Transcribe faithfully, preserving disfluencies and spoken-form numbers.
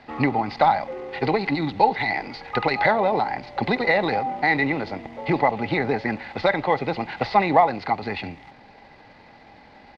Newborn style is the way he can use both hands to play parallel lines, completely ad-lib and in unison. He'll probably hear this in the second chorus of this one, the Sonny Rollins composition.